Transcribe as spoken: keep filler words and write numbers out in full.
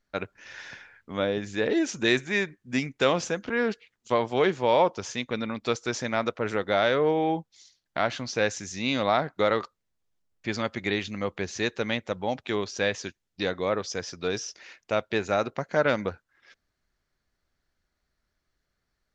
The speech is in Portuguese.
Mas é isso, desde de então eu sempre vou vou e volto, assim, quando eu não tô, tô sem nada pra jogar, eu acho um CSzinho lá. Agora eu fiz um upgrade no meu P C também, tá bom, porque o C S de agora, o C S dois, tá pesado pra caramba.